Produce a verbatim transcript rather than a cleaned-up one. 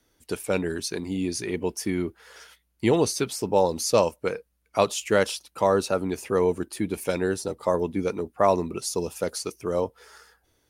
defenders, and he is able to, he almost tips the ball himself, but outstretched, Carr's having to throw over two defenders. Now Carr will do that no problem, but it still affects the throw.